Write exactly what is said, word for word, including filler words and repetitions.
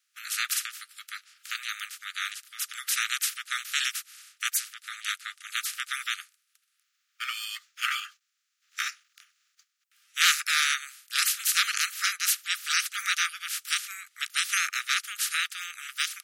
Eine Selbsthilfegruppe kann ja manchmal gar nicht groß genug sein. Herzlich willkommen, Felix. Herzlich willkommen, Jakob. Und herzlich willkommen, Benno. Hallo, hallo. Ja, ja ähm, lasst uns damit anfangen, dass wir vielleicht nochmal darüber sprechen, mit welcher Erwartungshaltung und mit welchem